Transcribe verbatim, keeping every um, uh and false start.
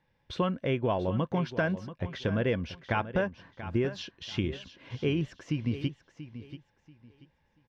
Y é igual a uma constante a que chamaremos K vezes X. É isso que significa